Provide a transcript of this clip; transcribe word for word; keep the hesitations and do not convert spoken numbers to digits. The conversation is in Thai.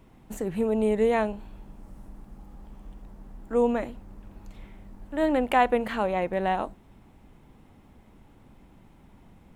หนังสือพิมพ์วันนี้หรือยังรู้ไหมเรื่องนั้นกลายเป็นข่าวใหญ่ไปแล้ว